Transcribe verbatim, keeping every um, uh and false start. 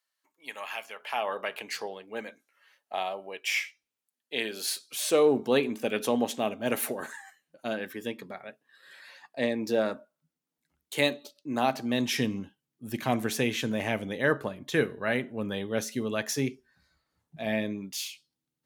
you know, have their power by controlling women, uh, which is so blatant that it's almost not a metaphor, uh, if you think about it. And uh, can't not mention the conversation they have in the airplane too, right? When they rescue Alexei, and